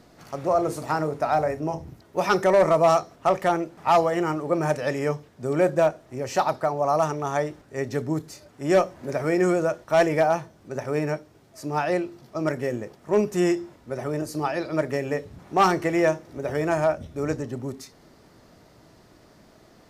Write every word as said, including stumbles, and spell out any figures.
hadduu alla subxaanahu wa tacaala idmo waxaan kaloo rabaa halkan caawa inaan uga mahad celiyo dawladda iyo shacabkan walaalaha nahay ee Jabuuti iyo madaxweynahooda qaaliga ah madaxweyne Ismaaciil Cumar Geelle runtii madaxweyne Ismaaciil Cumar Geelle ma ahan kaliya madaxweynaha dawladda Jabuuti